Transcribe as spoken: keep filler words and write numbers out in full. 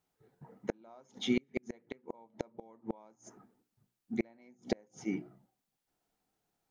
The last chief executive of the board was Glenys Stacey.